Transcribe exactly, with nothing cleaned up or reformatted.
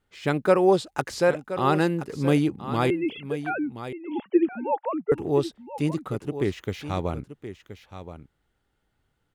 شنکر اوس اکثر آنند مئی مایہ پٮ۪ٹھ اوس تہنٛدِ خٲطرٕ پیشکش ہاوان۔